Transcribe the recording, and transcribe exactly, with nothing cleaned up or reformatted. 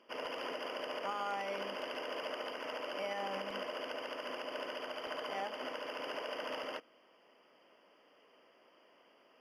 I N F